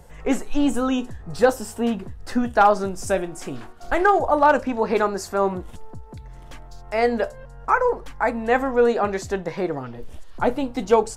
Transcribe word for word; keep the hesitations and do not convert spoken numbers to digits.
is easily Justice League two thousand seventeen. I know a lot of people hate on this film, and I don't, I never really understood the hate around it. I think the jokes